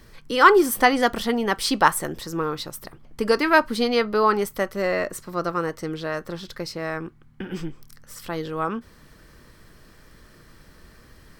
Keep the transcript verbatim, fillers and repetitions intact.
I oni zostali zaproszeni na psi basen przez moją siostrę. Tygodniowe opóźnienie było niestety spowodowane tym, że troszeczkę się sfrajżyłam.